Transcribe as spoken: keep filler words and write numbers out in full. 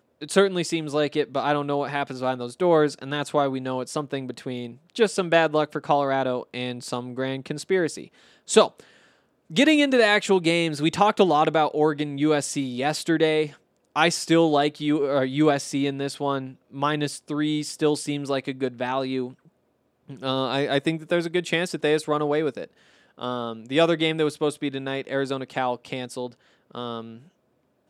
It certainly seems like it, but I don't know what happens behind those doors, and that's why we know it's something between just some bad luck for Colorado and some grand conspiracy. So, getting into the actual games, we talked a lot about Oregon U S C yesterday. I still like U, or U S C in this one. Minus three still seems like a good value. Uh, I, I think that there's a good chance that they just run away with it. Um, the other game that was supposed to be tonight, Arizona Cal, canceled. Um,